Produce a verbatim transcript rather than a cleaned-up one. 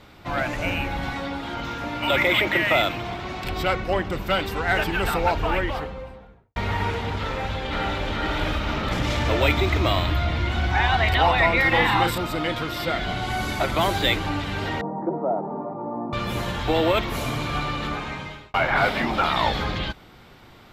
Location confirmed. Set point defense for anti-missile operation. Awaiting command. Well, they know we're here now. Those missiles and intercept. Advancing. Confirmed. Forward. I have you now.